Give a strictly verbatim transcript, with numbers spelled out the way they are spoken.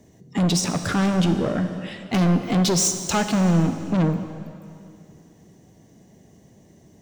and just how kind you were, and, and just talking, you know,